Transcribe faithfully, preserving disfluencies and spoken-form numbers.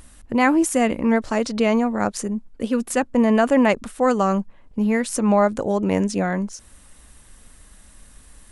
But now he said, in reply to Daniel Robson, that he would step in another night before long and hear some more of the old man's yarns.